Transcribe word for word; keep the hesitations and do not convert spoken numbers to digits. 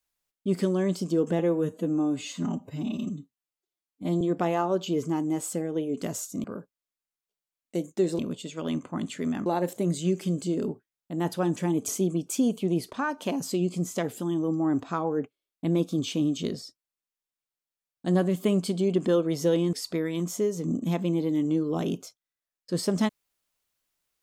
you can learn to deal better with emotional pain. And your biology is not necessarily your destiny. There's which is really important to remember. A lot of things you can do. And that's why I'm trying to C B T through these podcasts so you can start feeling a little more empowered and making changes. Another thing to do to build resilient experiences and having it in a new light. So sometimes